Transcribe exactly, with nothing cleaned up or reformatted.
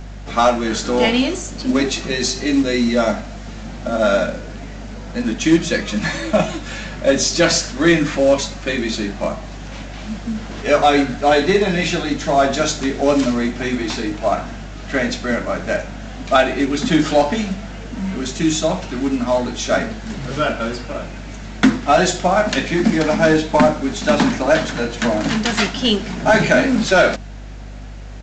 hardware store, Denny's, which is in the uh, uh, in the tube section. It's just reinforced P V C pipe. I, I did initially try just the ordinary P V C pipe, transparent like that, but it was too floppy, it was too soft, it wouldn't hold its shape. What about hose pipe? Hose pipe, if you can get a hose pipe which doesn't collapse, that's fine. It doesn't kink. Okay, so